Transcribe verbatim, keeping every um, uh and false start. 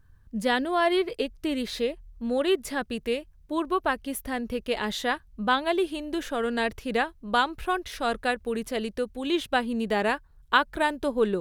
জানুয়ারির একতিরিশে মরিচঝাঁপিতে পূর্ব পাকিস্তান থেকে আসা বাঙালি হিন্দু শরণার্থীরা বামফ্রন্ট সরকার পরিচালিত পুলিশ বাহিনী দ্বারা আক্রান্ত হল।